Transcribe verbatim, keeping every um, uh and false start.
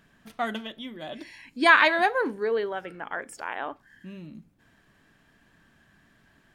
part of it you read. Yeah, I remember really loving the art style. Mm.